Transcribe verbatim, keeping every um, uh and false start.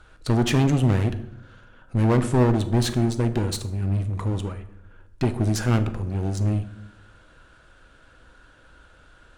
So the change was made, and they went forward as briskly as they durst on the uneven causeway, Dick with his hand upon the other's knee.